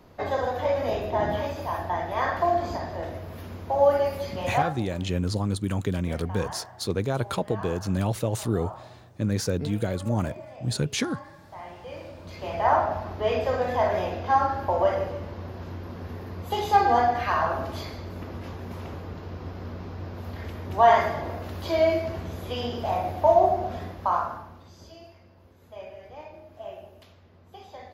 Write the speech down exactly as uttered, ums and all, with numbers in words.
Have the engine as long as we don't get any other bids. So they got a couple bids and they all fell through. And they said, do you guys want it? We said, sure. Section one count. One, two, three, and four, five.